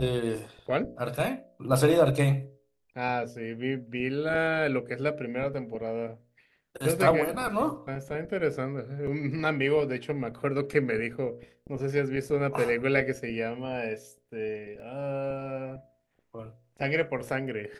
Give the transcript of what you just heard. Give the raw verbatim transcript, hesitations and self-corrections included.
Eh, ¿Cuál? ¿Arcane? La serie de Arcane. Ah, sí, vi, vi la, lo que es la primera temporada. Está Fíjate que buena, ¿no? está, está interesante. Un amigo, de hecho, me acuerdo que me dijo, no sé si has visto una película que se llama, este, ah, Bueno, Sangre por Sangre.